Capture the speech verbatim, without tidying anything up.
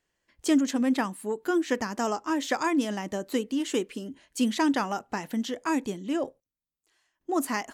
建筑成本涨幅更是达到了二十二年来的最低水平，仅上涨了 百分之二点六。木材